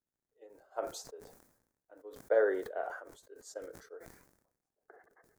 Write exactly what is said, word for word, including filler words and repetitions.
in Hampstead and was buried at Hampstead Cemetery.